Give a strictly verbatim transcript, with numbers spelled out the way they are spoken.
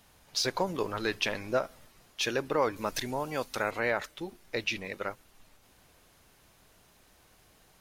Secondo una leggenda, celebrò il matrimonio tra re Artù e Ginevra.